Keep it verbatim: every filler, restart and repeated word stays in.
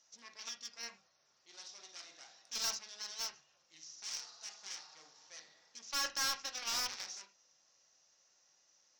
una política i la solidaritat. I la solidaritat. I falta fa que ho fem. I falta fer-ho.